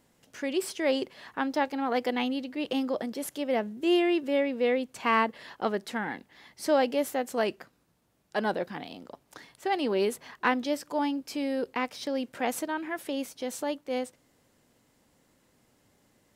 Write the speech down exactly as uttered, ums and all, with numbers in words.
pretty straight. I'm talking about like a ninety degree angle, and just give it a very, very, very tad of a turn. So I guess that's like another kind of angle. So anyways, I'm just going to actually press it on her face just like this.